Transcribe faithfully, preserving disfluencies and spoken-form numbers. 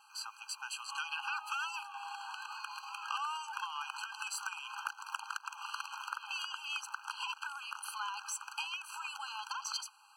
Something special's going to happen. Oh my goodness me. These peppering flags everywhere. That's just